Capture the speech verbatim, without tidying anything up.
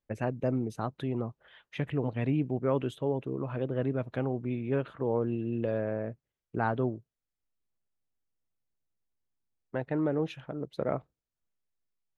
ساعات دم ساعات طينة، شكلهم غريب وبيقعدوا يصوتوا ويقولوا حاجات غريبة، فكانوا بيخرعوا ال- العدو. ما كان ملوش حل بصراحة.